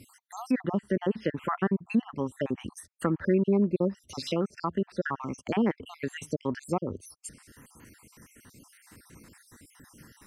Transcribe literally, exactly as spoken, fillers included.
Your destination for unbeatable savings, from premium gifts to show-stopping surprise and irresistible desserts.